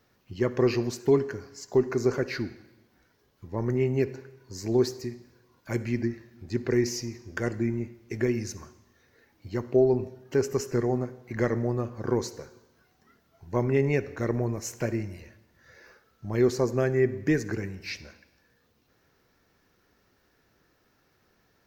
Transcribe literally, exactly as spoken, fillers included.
Я проживу столько, сколько захочу. Во мне нет злости, обиды, депрессии, гордыни, эгоизма. Я полон тестостерона и гормона роста. Во мне нет гормона старения. Мое сознание безгранично.